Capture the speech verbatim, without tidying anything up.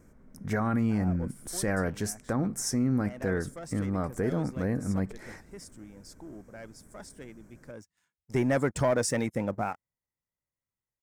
Johnny and uh, Sarah just don't seem like they're in love. They don't, like, they, and like history in school, but I was frustrated because they never taught us anything about